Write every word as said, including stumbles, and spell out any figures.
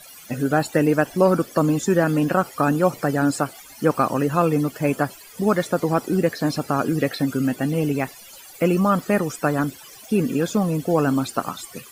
Ne hyvästelivät lohduttomin sydämin rakkaan johtajansa, joka oli hallinnut heitä vuodesta tuhatyhdeksänsataayhdeksänkymmentäneljä, eli maan perustajan Kim Il-sungin kuolemasta asti.